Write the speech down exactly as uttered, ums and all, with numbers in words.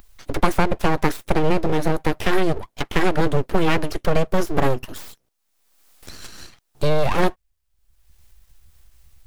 Tu percebe que ela tá se tremendo, mas ela tá carregando, tá carregando um punhado de tulipas brancas. E ela